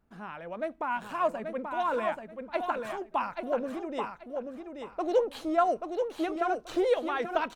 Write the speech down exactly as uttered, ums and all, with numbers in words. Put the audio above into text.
หาอะไรวะแม่งปลาข้าวใส่กูเป็นก้อนเลยไอ้สัตว์เข้าปากไอ้หัวมึงคิดดูดิหัวมึงคิดดูดิแล้วกูต้องเคี้ยวแล้วกูต้องเคี้ยวเคี้ยวขี้ออกมาไอ้สัตว์